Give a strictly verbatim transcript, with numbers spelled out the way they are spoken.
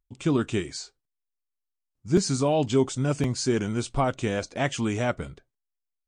killer case. This is all jokes. Nothing said in this podcast actually happened.